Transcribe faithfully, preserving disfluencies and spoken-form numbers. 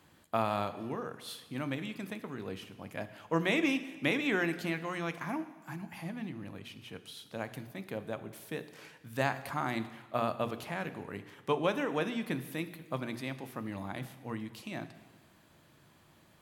uh, worse. You know, maybe you can think of a relationship like that. Or maybe maybe you're in a category you're like, I don't I don't have any relationships that I can think of that would fit that kind uh, of a category. But whether whether you can think of an example from your life or you can't,